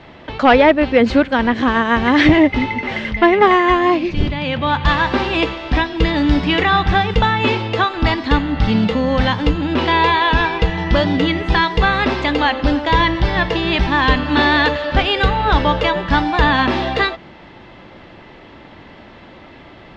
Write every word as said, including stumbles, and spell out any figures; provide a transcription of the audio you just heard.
ขอย้ายไปเปลี่ยนชุดก่อนนะคะบ๊ายบายได้บ่อายครั้งหนึ่งที่เราเคยไปท่องเดินทำกินภูลังกาเบิ่งหินสากบ้านจังหวัดบึงกาฬเมื่อปีผ่านมาไปน้อบอกย้ำคำว่า